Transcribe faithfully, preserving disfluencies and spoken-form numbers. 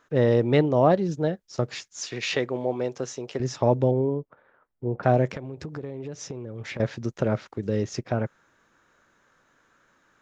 é, menores, né? Só que che- chega um momento assim que eles roubam um, um cara que é muito grande assim, né? Um chefe do tráfico. E daí esse cara